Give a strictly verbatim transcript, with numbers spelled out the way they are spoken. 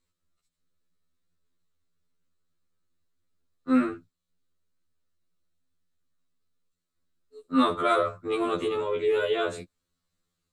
Mm, no, claro, ninguno tiene movilidad ya, así